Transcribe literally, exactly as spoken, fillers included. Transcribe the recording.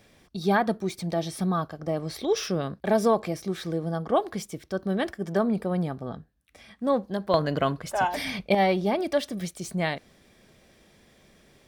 Я, допустим, даже сама, когда его слушаю, разок я слушала его на громкости в тот момент, когда дома никого не было. Ну, на полной громкости. Так. Я не то чтобы стесняюсь.